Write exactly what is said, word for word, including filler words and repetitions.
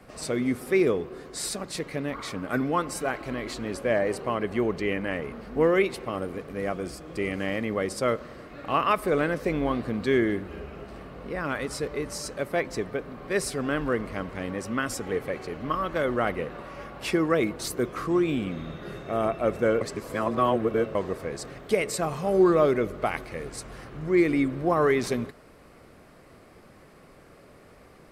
So you feel such a connection, and once that connection is there, it's part of your D N A. We're each part of the, the other's D N A anyway, so I, I feel anything one can do, yeah, it's, a, it's effective. But this Remembering campaign is massively effective. Margot Raggett curates the cream uh, of the Fernand with the photographers, gets a whole load of backers, really worries and